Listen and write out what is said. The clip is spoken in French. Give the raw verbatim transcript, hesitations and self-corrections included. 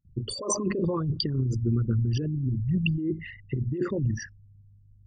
trois cent quatre-vingt-quinze de Madame Jeanine Dubié est défendu.